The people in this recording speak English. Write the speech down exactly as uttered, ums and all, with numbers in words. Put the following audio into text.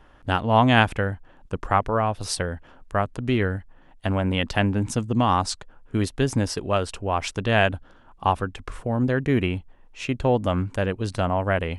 Not long after, the proper officer brought the bier, and when the attendants of the mosque, whose business it was to wash the dead, offered to perform their duty, she told them that it was done already.